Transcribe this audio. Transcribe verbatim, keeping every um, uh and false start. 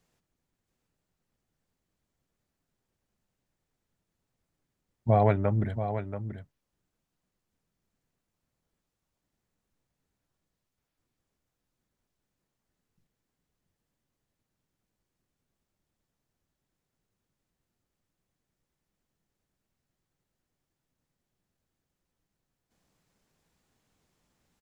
Vamos el nombre, vamos el nombre.